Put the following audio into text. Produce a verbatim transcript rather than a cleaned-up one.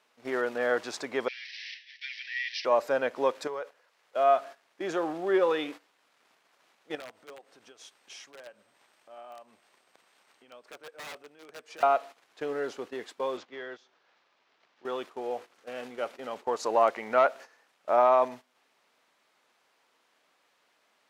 here and there just to give it an authentic look to it. Uh, these are really, you know, built to just shred. Um, you know, it's got the, uh, the new Hipshot tuners with the exposed gears. Really cool. And you got, you know, of course, the locking nut. Um,